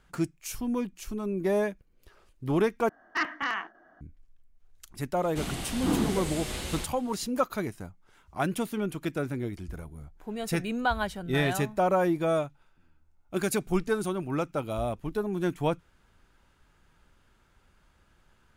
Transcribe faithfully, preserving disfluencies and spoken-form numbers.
그 춤을 추는 게 노래까지 제 딸아이가 그 춤을 추는 걸 보고 저 처음으로 심각하게 했어요. 안 췄으면 좋겠다는 생각이 들더라고요. 보면서 제, 민망하셨나요? 예, 제 딸아이가 그러니까 제가 볼 때는 전혀 몰랐다가 볼 때는 그냥 좋았